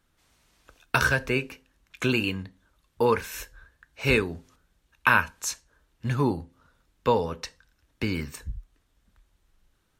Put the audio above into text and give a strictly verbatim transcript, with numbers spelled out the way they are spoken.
Ychydig, glin, wrth, hyw, at, nhw, bod, bydd.